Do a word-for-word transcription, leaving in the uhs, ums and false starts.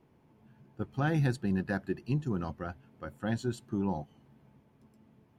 The play has been adapted into an opera by Francis Poulenc.